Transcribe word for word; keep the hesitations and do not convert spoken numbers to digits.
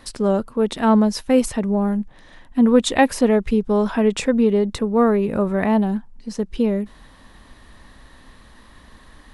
look which Alma's face had worn, and which Exeter people had attributed to worry over Anna, disappeared.